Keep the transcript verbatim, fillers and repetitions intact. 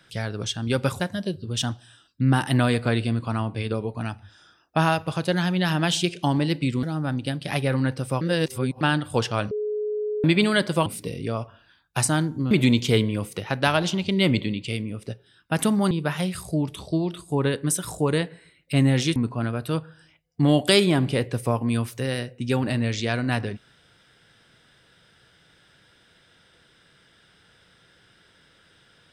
کرده باشم یا به خودت نداده باشم معنای کاری که میکنم و پیدا بکنم و به خاطر همین همش یک عامل بیرون دارم و میگم که اگر اون اتفاق بیفته من خوشحال میبینی اون اتفاق افتاده یا اصلا میدونی کی میفته، حداقلش اینه که نمیدونی کی میفته و تو منی و هی خورد خورد خوره مثل خوره انرژی میکنه و تو موقعی هم که اتفاق میفته دیگه اون انرژی رو نداری.